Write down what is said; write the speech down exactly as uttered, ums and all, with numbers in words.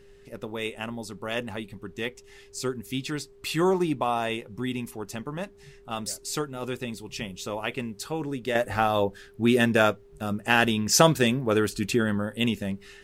at the way animals are bred and how you can predict certain features purely by breeding for temperament. Um, yeah. Certain other things will change. So I can totally get how we end up um, adding something, whether it's deuterium or anything,